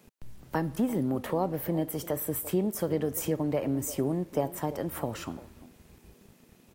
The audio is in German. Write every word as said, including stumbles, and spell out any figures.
Beim Dieselmotor befindet sich das System zur Reduzierung der Emissionen derzeit in Forschung.